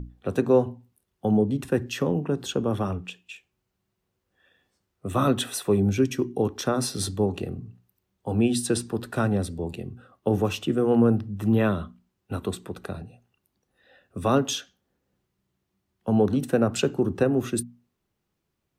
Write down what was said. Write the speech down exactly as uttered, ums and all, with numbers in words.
Dlatego o modlitwę ciągle trzeba walczyć. Walcz w swoim życiu o czas z Bogiem, o miejsce spotkania z Bogiem, o właściwy moment dnia na to spotkanie. Walcz o modlitwę na przekór temu wszystkiemu,